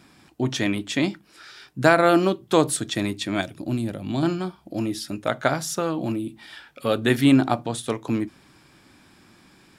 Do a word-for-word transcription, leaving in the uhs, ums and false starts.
ucenicii, dar nu toți ucenicii merg. Unii rămân, unii sunt acasă, unii devin apostoli cum